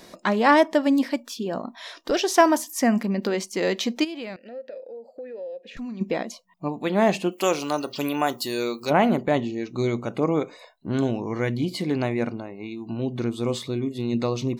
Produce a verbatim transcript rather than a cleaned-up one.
а я этого не хотела. То же самое с оценками, то есть четыре, ну это хуёво, почему не пять? Ну, понимаешь, тут тоже надо понимать грань, опять же, я же говорю, которую, ну, родители, наверное, и мудрые взрослые люди не должны